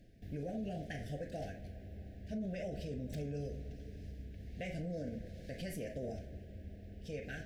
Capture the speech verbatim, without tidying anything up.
หรือว่ามึงลองแต่งเขาไปก่อนถ้ามึงไม่โอเคมึงค่อยเลิกได้ทั้งเงินแต่แค่เสียตัวโอเคปะ